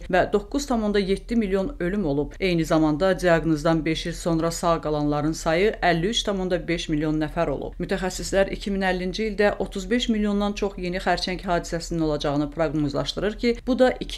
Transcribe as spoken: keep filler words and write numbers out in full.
və doqquz tam onda yeddi milyon ölüm olub. Eyni zamanda diaqnozdan beş il sonra sağ qalanların sayı əlli üç tam onda beş milyon nəfər olub. Mütəxəssislər iki min əllinci ildə otuz beş milyondan çox yeni xərçəng hadisəsinin olacağını proqnozlaşdırır ki, bu da iki